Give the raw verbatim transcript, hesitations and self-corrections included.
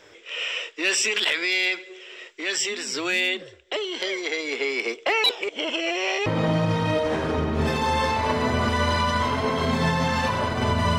ياسير الحبيب ياسير الزوين اي هي هي هي هي